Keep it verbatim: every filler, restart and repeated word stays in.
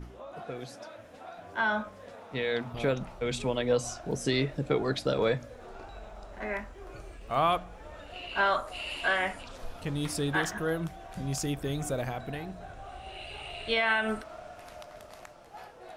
a post. Oh. Here, try to post one, I guess. We'll see if it works that way. Okay. Up. Oh. Uh. Can you see this, uh, Grim? Can you see things that are happening? Yeah, I'm